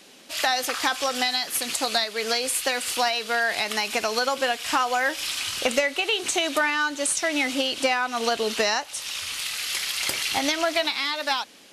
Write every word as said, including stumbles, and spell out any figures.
Those a couple of minutes until they release their flavor and they get a little bit of color. If they're getting too brown, just turn your heat down a little bit. And then we're going to add about